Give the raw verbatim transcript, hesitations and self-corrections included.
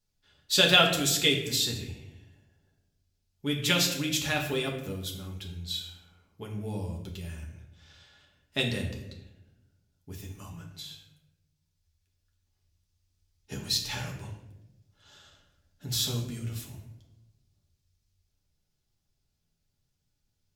set out to escape the city. We'd just reached halfway up those mountains when war began and ended within moments. It was terrible and so beautiful.